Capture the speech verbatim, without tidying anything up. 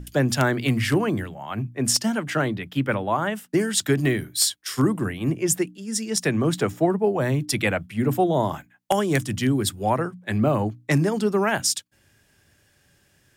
Spend time enjoying your lawn instead of trying to keep it alive? There's good news. TruGreen is the easiest and most affordable way to get a beautiful lawn. All you have to do is water and mow, and they'll do the rest.